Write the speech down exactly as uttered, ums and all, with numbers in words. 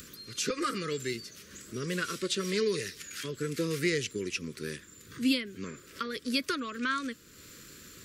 A čo mám robiť? Mamina Apača miluje. A okrem toho vieš, kvôli čomu to je. Viem, no. Ale je to normálne?